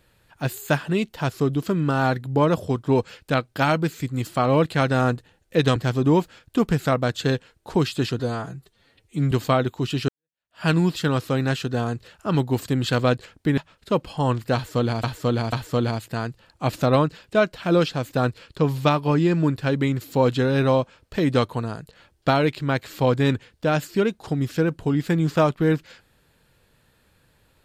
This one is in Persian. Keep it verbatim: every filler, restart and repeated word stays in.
از صحنه تصادف مرگبار خودرو در غرب سیدنی فرار کردند. ادامه تصادف دو پسر بچه کشته شدند. این دو فرد کشته شده هنوز شناسایی نشدند، اما گفته می شود بین تا پانزده سال هست سال هست سال هستند. افسران در تلاش هستند تا وقایع منتهی به این فاجعه را پیدا کنند. برک مکفادن، دستیار کمیسر پلیس نیو ساوت ولز